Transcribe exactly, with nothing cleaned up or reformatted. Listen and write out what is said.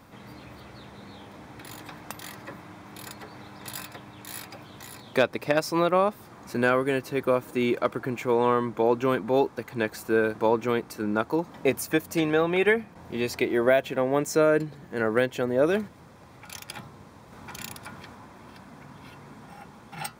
Got the castle nut off. So now we're going to take off the upper control arm ball joint bolt that connects the ball joint to the knuckle. It's fifteen millimeter. You just get your ratchet on one side and a wrench on the other.